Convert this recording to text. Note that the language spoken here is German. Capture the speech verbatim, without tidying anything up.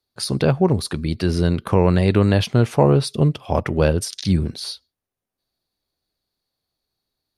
und Erholungsgebiete sind Coronado National Forest und Hot Wells Dunes.